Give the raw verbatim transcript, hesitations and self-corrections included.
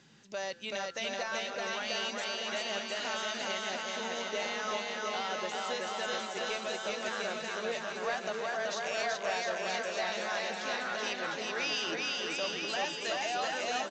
But, you know, thank God for the rains that have come and have cooled down uh, the system to give us some kind of breath of fresh air, rather, when it's that hot, you can't even breathe. So bless the elders.